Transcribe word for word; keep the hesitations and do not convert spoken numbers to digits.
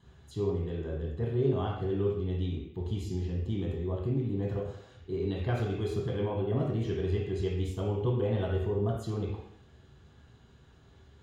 Del, del terreno, anche dell'ordine di pochissimi centimetri, di qualche millimetro, e nel caso di questo terremoto di Amatrice per esempio si è vista molto bene la deformazione